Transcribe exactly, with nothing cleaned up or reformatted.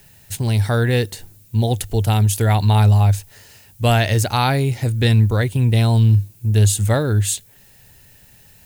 Definitely heard it multiple times throughout my life. But as I have been breaking down this verse,